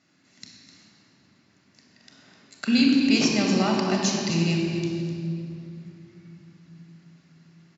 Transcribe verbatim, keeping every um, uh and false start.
Клип песня Влад А четыре.